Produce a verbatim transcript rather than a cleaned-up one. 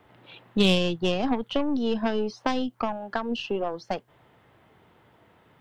爺爺好鍾意去西貢金樹路食